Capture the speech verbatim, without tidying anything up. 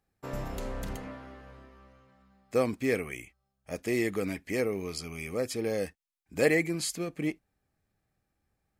Том первый. От Иегона Первого Завоевателя до регенства при